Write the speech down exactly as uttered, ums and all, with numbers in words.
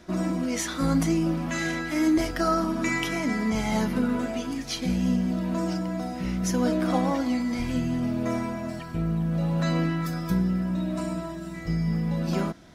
Who is haunting an echo can never be changed, so I call your name.